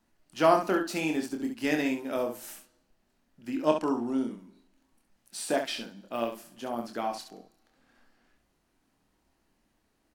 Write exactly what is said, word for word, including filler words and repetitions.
John thirteen is the beginning of the upper room section of John's gospel.